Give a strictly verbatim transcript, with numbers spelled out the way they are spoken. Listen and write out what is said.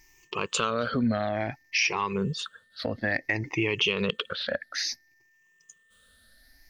by Tarahumara shamans for their entheogenic effects.